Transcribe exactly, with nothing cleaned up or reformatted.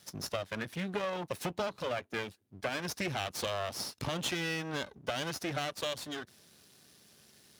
and stuff. And if you go the Football Collective, Dynasty Hot Sauce, punch in Dynasty Hot Sauce in your